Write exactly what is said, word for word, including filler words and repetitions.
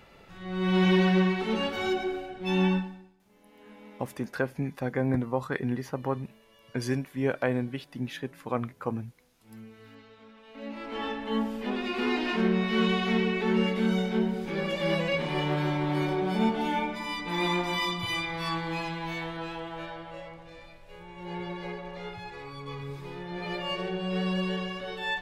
Auf dem Treffen vergangene Woche in Lissabon sind wir einen wichtigen Schritt vorangekommen.